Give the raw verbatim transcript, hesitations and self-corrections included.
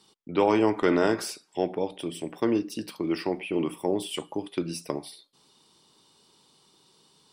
Dorian Coninx remporte son premier titre de champion de France sur courte distance.